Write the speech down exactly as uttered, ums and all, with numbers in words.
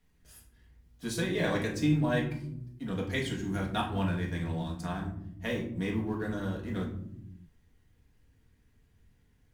Just say, yeah, like a team like, you know, the Pacers who have not won anything in a long time. Hey, maybe we're gonna, you know,